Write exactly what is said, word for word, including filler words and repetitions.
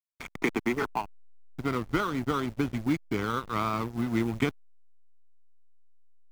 Good to be here, Paul. It's been a very, very busy week there. Uh, we, we will get